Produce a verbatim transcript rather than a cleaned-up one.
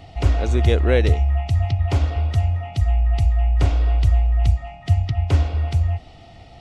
as we get ready.